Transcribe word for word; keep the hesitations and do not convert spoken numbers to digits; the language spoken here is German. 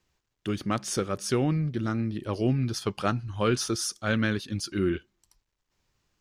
Durch Mazeration gelangen die Aromen des verbrannten Holzes allmählich ins Öl.